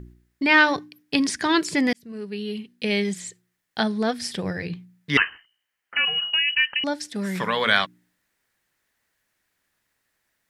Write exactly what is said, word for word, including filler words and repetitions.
Now, ensconced in this movie is a love story. Yeah. Love story. Throw it out.